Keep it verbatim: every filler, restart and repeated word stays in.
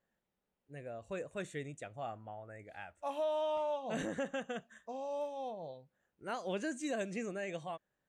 那个会会学你讲话的猫那个 app。哦哦，然后我就记得很清楚那一个画，